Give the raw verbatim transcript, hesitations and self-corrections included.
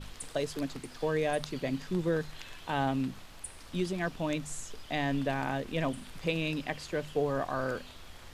place. We went to Victoria, to Vancouver, um, using our points and, uh, you know, paying extra for our